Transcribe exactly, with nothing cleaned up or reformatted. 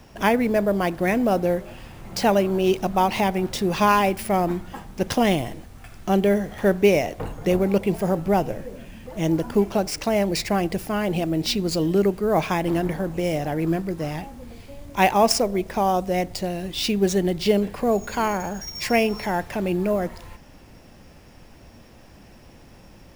I remember my grandmother telling me about having to hide from the Klan under her bed. They were looking for her brother, and the Ku Klux Klan was trying to find him, and she was a little girl hiding under her bed. I remember that. I also recall that uh, she was in a Jim Crow car, train car coming north,